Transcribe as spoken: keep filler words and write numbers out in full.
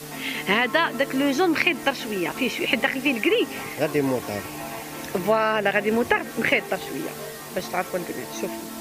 هذا داك لو جون مخضر شويه، فيه شويه حيت داخل فيه الكري غادي موطار. فوالا غادي موطار مخضر شويه باش تعرفوا. شوفوا